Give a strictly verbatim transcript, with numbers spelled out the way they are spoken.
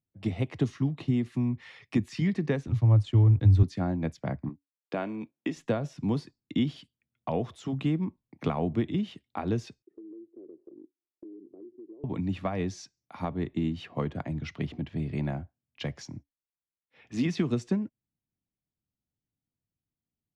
gehackte Flughäfen, gezielte Desinformation in sozialen Netzwerken. Dann ist das, muss ich auch zugeben, glaube ich, alles und nicht weiß, habe ich heute ein Gespräch mit Verena Jackson. Sie ist Juristin